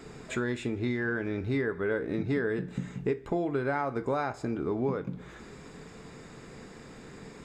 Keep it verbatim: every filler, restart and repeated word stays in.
Saturation here and in here, but in here it, it pulled it out of the glass into the wood.